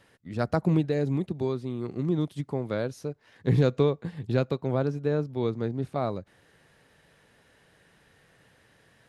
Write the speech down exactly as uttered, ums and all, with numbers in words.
Já tá com ideias muito boas em um minuto de conversa. Eu já tô, já tô com várias ideias boas, mas me fala.